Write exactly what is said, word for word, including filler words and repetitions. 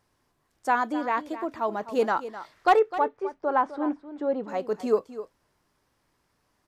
चाँदी राखेको ठाउँमा थिएन। करिब पच्चीस तोला सुन चोरी भएको थियो।